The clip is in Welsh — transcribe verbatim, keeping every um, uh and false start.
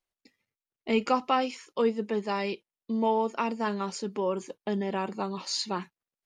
Ei gobaith oedd y byddai modd arddangos y bwrdd yn yr arddangosfa.